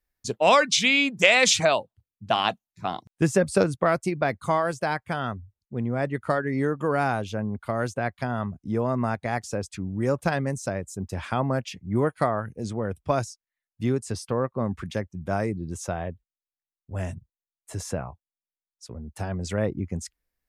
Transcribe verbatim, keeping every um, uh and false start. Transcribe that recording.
r g dash help dot com. This episode is brought to you by Cars dot com. When you add your car to your garage on Cars dot com, you'll unlock access to real-time insights into how much your car is worth. Plus, view its historical and projected value to decide when to sell. So when the time is right, you can